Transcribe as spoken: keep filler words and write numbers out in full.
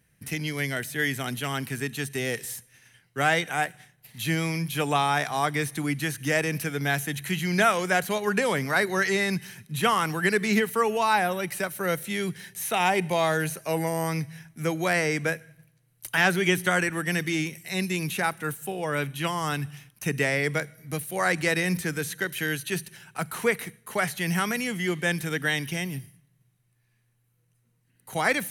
Continuing our series on John, because it just is, right? I, June, July, August, do we just get into the message? Because you know that's what we're doing, right? We're in John. We're going to be here for a while, except for a few sidebars along the way. But as we get started, we're going to be ending chapter four of John today. But before I get into the scriptures, just a quick question. How many of you have been to the Grand Canyon? Quite a few.